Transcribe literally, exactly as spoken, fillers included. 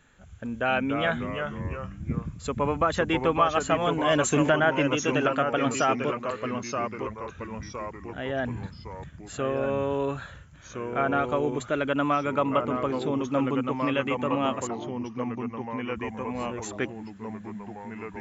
Ang dami niya. So pababa siya dito mga kasamon. Ay, nasundan natin dito dahil kapal ng sapot. Ayan. So So, ah, nakakaubos talaga ng mga gagamba itong pagsunog ng bundok nila dito mga kasamon.